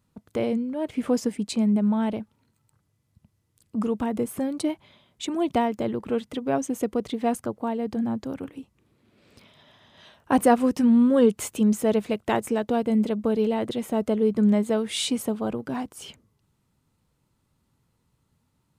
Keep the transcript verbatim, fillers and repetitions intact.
Poate nu ar fi fost suficient de mare. Grupa de sânge și multe alte lucruri trebuiau să se potrivească cu ale donatorului. Ați avut mult timp să reflectați la toate întrebările adresate lui Dumnezeu și să vă rugați.